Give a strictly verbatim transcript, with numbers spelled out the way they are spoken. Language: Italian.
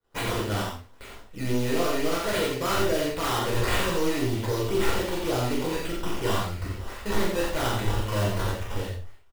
Illuminiamo di Matteo, valida il Padre, sono unico, tu sei pianti come tutti quanti. E sempre stanchi su te.